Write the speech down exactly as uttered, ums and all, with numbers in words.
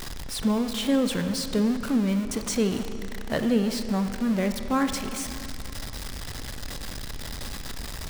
Small children don't come in to tea, at least not when there's parties.